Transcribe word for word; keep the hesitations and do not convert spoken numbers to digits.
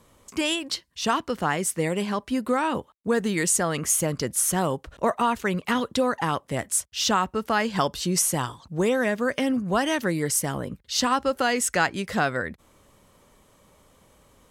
stage. Shopify's there to help you grow. Whether you're selling scented soap or offering outdoor outfits, Shopify helps you sell. Wherever and whatever you're selling, Shopify's got you covered.